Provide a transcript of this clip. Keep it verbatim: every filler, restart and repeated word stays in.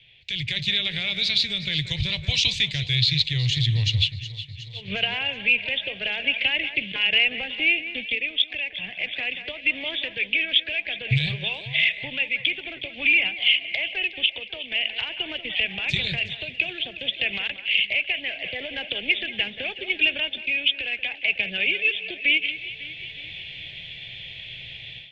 Τελικά, κυρία Λαγαρά, δεν σας είδαν τα ελικόπτερα. Πώς σωθήκατε εσείς και ο σύζυγός σας? Το βράδυ, χθες το βράδυ, χάρη στην παρέμβαση του κυρίου Σκρέκα. Ευχαριστώ δημόσια τον κύριο Σκρέκα, τον ναι. Υπουργό, που με δική του πρωτοβουλία έφερε φουσκωτό με άτομα της ΕΜΑΚ. Ευχαριστώ και όλους αυτούς της ΕΜΑΚ. Έκανε, θέλω να τονίσω την ανθρώπινη πλευρά του κυρίου Σκρέκα. Έκανε ο ίδιος κουπί.